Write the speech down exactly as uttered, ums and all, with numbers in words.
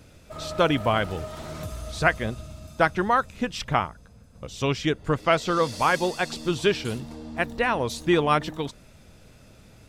study Bibles. Second, Doctor Mark Hitchcock, Associate Professor of Bible Exposition at Dallas Theological